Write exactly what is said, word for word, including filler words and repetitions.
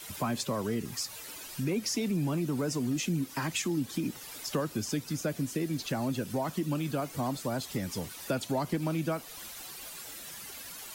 five-star ratings. Make saving money the resolution you actually keep. Start the sixty second savings challenge at rocketmoney dot com slash cancel. That's rocketmoney dot com.